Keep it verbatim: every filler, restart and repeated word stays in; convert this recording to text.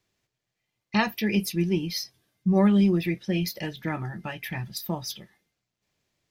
After its release, Morley was replaced as drummer by Travis Foster.